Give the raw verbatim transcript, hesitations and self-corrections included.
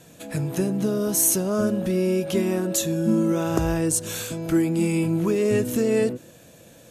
And then the sun began to rise, bringing with it